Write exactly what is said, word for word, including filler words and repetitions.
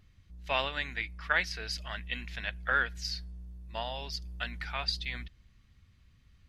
Following the "Crisis on Infinite Earths", Mal's uncostumed